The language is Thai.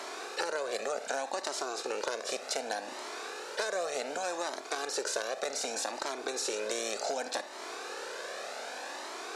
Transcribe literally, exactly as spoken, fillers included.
ถ้าเราเห็นด้วยเราก็จะสนับสนุนความคิดเช่นนั้นถ้าเราเห็นด้วยว่าการศึกษาเป็นสิ่งสำคัญเป็นสิ่งดีควรจัด